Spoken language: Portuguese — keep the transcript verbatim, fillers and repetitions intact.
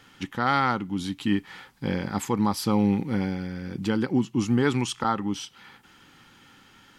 de cargos e que é, a formação é, de os, os mesmos cargos